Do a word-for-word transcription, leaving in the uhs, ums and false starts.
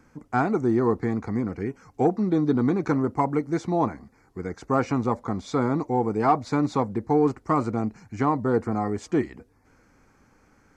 and the European Community opened in the Dominican Republic this morning, with expressions of concern over the absence of deposed President Jean-Bertrand Aristide.